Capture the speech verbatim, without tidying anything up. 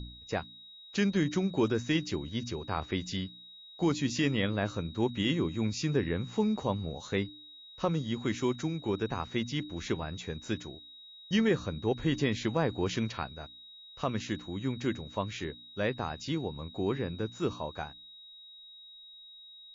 架。针对中国的 C 九一九 大飞机，过去些年来很多别有用心的人疯狂抹黑，他们一会说中国的大飞机不是完全自主，因为很多配件是外国生产的，他们试图用这种方式来打击我们国人的自豪感。